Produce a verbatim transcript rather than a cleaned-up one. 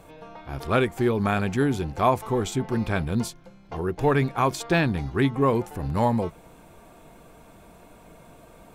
Athletic field managers and golf course superintendents are reporting outstanding regrowth from normal